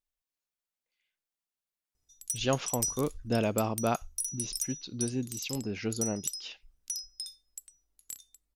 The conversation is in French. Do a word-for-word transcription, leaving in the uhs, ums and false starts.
Gianfranco Dalla Barba dispute deux éditions des Jeux olympiques.